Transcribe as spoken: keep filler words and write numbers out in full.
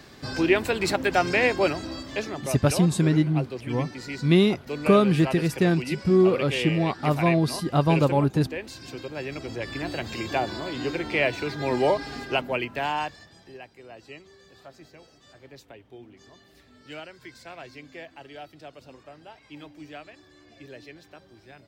C'est passé une semaine et demie, tu vois. Mais comme j'étais resté un petit peu chez moi avant aussi, avant d'avoir le test. Jo ara em fixava gent que arribava fins a la plaça Rotunda i no pujaven i la gent està pujant.